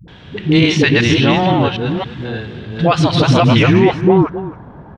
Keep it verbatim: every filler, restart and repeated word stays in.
Et cette décision, euh, trois cent soixante jours